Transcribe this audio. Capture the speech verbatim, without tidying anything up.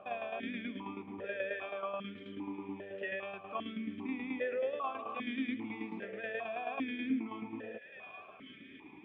Θεός και των θυρών κυκλισμένων